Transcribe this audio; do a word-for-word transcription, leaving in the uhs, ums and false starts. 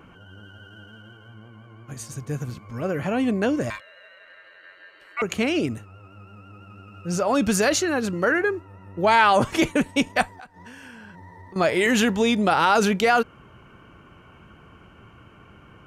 Why, since the death of his brother? How do I even know that? For Cain. This is the only possession? I just murdered him? Wow, look at me. My ears are bleeding, my eyes are gouged.